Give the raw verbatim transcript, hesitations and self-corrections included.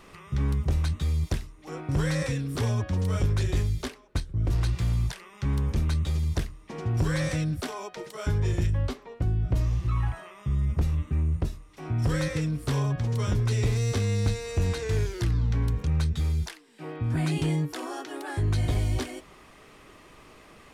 We're praying for Burundi. Praying for Burundi. Praying for Burundi. Praying for